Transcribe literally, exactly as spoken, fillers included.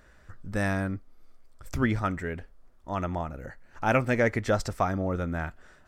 than three hundred on a monitor. I don't think I could justify more than that.